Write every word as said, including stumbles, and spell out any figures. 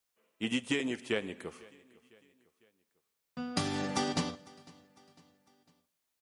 и детей нефтяников.